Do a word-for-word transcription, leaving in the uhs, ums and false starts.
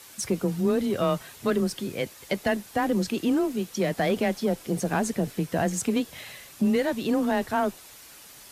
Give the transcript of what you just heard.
skal gå hurtigt, og hvor det måske, at, at der, der er det måske endnu vigtigere, at der ikke er de her interessekonflikter. Altså skal vi ikke netop i endnu højere grad